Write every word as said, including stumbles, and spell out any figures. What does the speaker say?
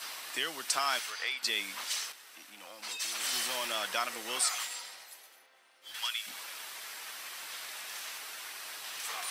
there were times where A J, you know, on, when he was on uh, Donovan Wilson, money.